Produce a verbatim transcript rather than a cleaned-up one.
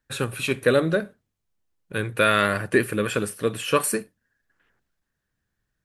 عشان مفيش الكلام ده. انت هتقفل يا باشا الاستيراد الشخصي،